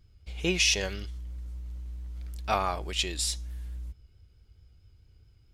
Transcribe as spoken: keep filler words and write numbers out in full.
Haitian, uh, which is